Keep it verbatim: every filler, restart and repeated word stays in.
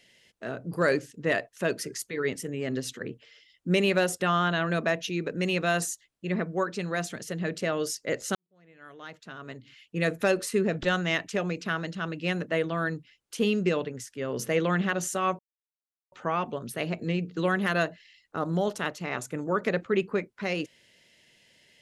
uh, growth that folks experience in the industry. Many of us, Don, I don't know about you, but many of us, you know, have worked in restaurants and hotels at some point in our lifetime. And, you know, folks who have done that tell me time and time again that they learn team building skills. They learn how to solve problems. They ha- need to learn how to uh, multitask and work at a pretty quick pace.